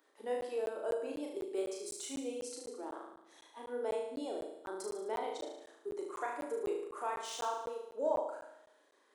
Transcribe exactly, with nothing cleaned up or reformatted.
Pinocchio obediently bent his two knees to the ground and remained kneeling until the manager, with the crack of the whip, cried sharply, "Walk!"